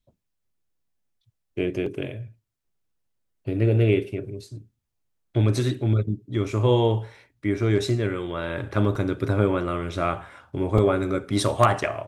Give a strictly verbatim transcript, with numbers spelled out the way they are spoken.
对对对对，那个那个也挺有意思。我们就是我们有时候，比如说有新的人玩，他们可能不太会玩狼人杀，我们会玩那个比手画脚，